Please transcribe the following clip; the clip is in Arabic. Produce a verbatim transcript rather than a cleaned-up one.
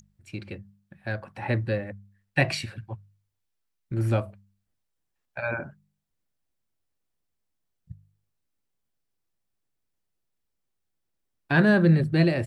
كتير كده. آه، كنت أحب آه، أكشف الموضوع. بالظبط. آه، أنا بالنسبة لي